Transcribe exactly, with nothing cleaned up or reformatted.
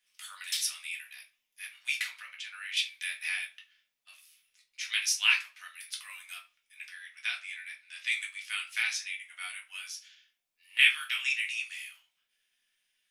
permanence on the internet. And we come from a generation that had a tremendous lack of permanence growing up in a period without the internet. And the thing that we found fascinating about it was never delete an email.